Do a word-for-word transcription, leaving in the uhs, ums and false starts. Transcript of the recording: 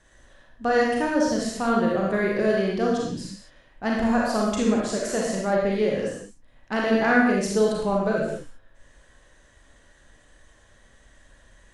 By a carelessness founded on very early indulgence, and perhaps on too much success in riper years, and an arrogance built upon both.